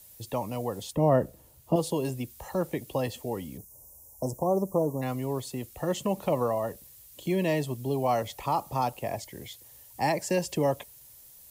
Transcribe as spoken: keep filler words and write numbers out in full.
just don't know where to start, Hustle is the perfect place for you. As a part of the program, you'll receive personal cover art, Q and A's with Blue Wire's top podcasters, access to our